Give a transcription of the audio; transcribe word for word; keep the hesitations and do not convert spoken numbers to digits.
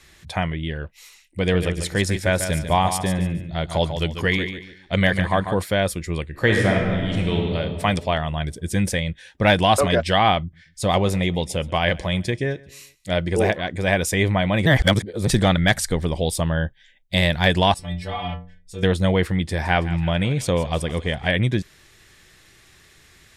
time of year. But there was like this crazy fest in Boston uh, called the Great American Hardcore Fest, which was like a crazy event. You can go uh, find the flyer online. It's, it's insane. But I had lost okay. my job, so I wasn't able to buy a plane ticket uh, because cool. I because I had to save my money. I had gone to Mexico for the whole summer, and I had lost my job, so there was no way for me to have money. So I was like, okay, I need to